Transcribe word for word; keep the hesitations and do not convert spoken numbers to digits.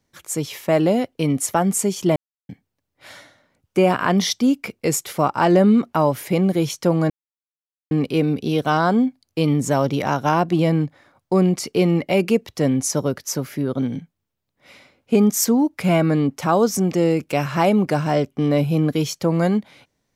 achtzig Fälle in zwanzig Ländern. Der Anstieg ist vor allem auf Hinrichtungen im Iran, in Saudi-Arabien und in Ägypten zurückzuführen. Hinzu kämen tausende geheim gehaltene Hinrichtungen